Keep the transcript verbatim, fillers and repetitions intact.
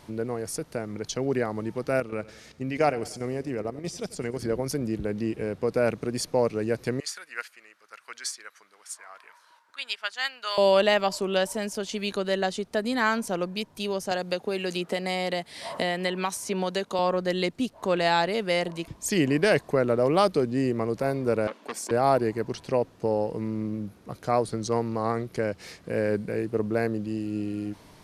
Noi a settembre ci auguriamo di poter indicare questi nominativi all'amministrazione così da consentirle di eh, poter predisporre gli atti amministrativi al fine di poter cogestire appunto queste aree. Quindi facendo leva sul senso civico della cittadinanza, l'obiettivo sarebbe quello di tenere eh, nel massimo decoro delle piccole aree verdi. Sì, l'idea è quella da un lato di manutendere queste aree che purtroppo mh, a causa insomma anche eh, dei problemi di